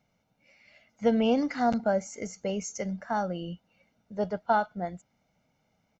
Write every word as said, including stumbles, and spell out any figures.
The main campus is based in Cali, the department.